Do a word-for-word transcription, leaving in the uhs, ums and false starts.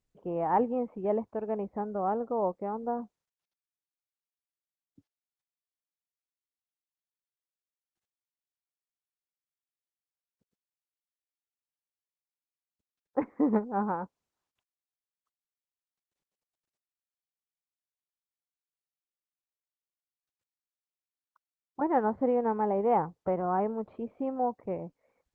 Que alguien si ya le está organizando algo o qué onda. Ajá. Bueno, no sería una mala idea, pero hay muchísimo que